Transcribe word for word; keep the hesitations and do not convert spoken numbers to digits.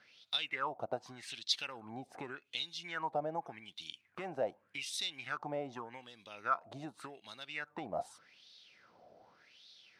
アイデアを形にする力を身につけるエンジニアのためのコミュニティ。現在せんにひゃくめい以上のメンバーが技術を学び合っています。